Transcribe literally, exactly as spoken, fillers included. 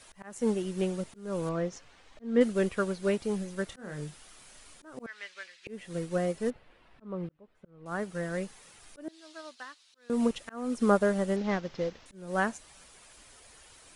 passing the evening with the Milroys, and Midwinter was waiting his return. Not where Midwinter usually waited, among the books in the library, but in the little back room which Alan's mother had inhabited in the last